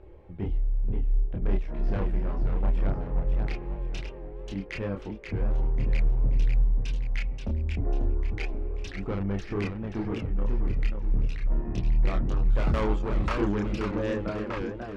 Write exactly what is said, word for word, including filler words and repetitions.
Beneath the matrix, Elvion, watch out, watch out. Be careful, careful, careful. You gotta make sure you do what you know. God knows what he's doing in the red.